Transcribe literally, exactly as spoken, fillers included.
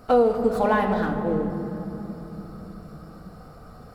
เออคือเขาไลน์มาหากู